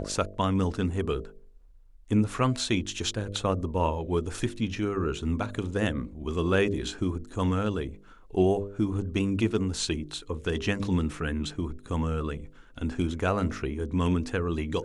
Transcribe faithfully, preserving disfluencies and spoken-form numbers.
sat by Milton Hibbard. In the front seats just outside the bar were the fifty jurors, and back of them were the ladies who had come early, or who had been given the seats of their gentlemen friends who had come early, and whose gallantry had momentarily got